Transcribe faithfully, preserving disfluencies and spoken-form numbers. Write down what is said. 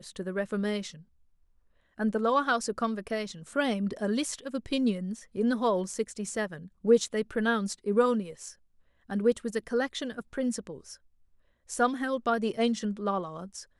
to the Reformation, and the Lower House of Convocation framed a list of opinions in the whole sixty-seven, which they pronounced erroneous, and which was a collection of principles, some held by the ancient Lollards,